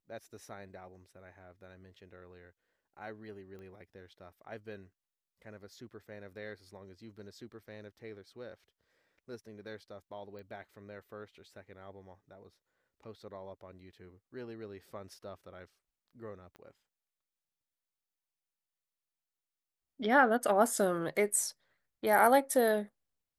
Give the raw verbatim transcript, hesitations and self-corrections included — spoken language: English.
That's the signed albums that I have that I mentioned earlier. I really, really like their stuff. I've been kind of a super fan of theirs as long as you've been a super fan of Taylor Swift. Listening to their stuff all the way back from their first or second album that was posted all up on YouTube. Really, really fun stuff that I've grown up with. Yeah, that's awesome. It's, yeah, I like to